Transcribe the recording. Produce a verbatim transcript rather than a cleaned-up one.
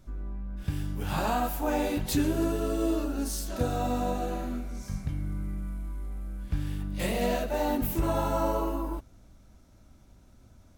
We're halfway to the stars, ebb and flow.